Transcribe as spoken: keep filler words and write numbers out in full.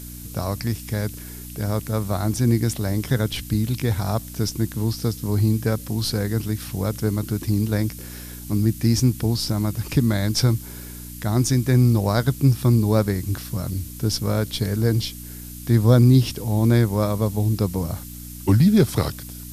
Tauglichkeit. Der hat ein wahnsinniges Lenkradspiel gehabt, dass du nicht gewusst hast, wohin der Bus eigentlich fährt, wenn man dorthin lenkt. Und mit diesem Bus sind wir dann gemeinsam ganz in den Norden von Norwegen gefahren. Das war eine Challenge, die war nicht ohne, war aber wunderbar. Olivia fragt,